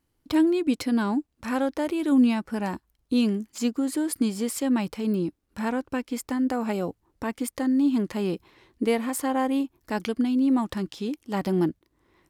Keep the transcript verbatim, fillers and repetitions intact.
बिथांनि बिथोनआव, भारतारि रौनियाफोरा इं जिगुजौ स्निजिसे मायथाइनि भारत पाकिस्तान दावहायाव पाकिस्ताननि हेंथायै देरहासारारि गाग्लोबनायनि मावथांखि लादोंमोन।